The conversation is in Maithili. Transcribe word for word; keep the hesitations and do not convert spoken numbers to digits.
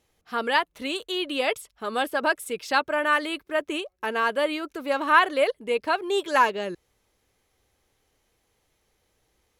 हमरा "थ्री इडियट्स" हमर सभक शिक्षा प्रणालीक प्रति अनादरयुक्त व्यवहार लेल देखब नीक लागल।